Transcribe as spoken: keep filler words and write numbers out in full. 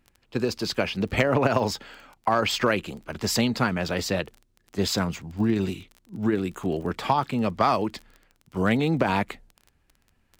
to this discussion. The parallels are striking. But at the same time, as I said, this sounds really, really cool. We're talking about bringing back